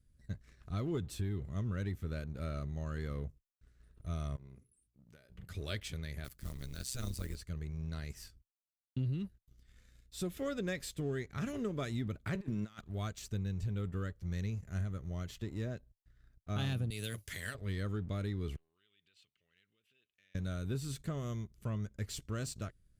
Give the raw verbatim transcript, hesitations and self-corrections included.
I would too. I'm ready for that uh, Mario um, that collection they have coming. That sounds like it's going to be nice. Mm-hmm. So for the next story, I don't know about you, but I did not watch the Nintendo Direct Mini. I haven't watched it yet. Um, I haven't either. Apparently, everybody was really disappointed with it. And uh, this has come from Express dot